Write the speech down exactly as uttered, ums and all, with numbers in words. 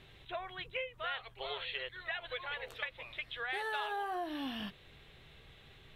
Totally gave up. Bullshit. That was the time that Tyson kicked your ass off.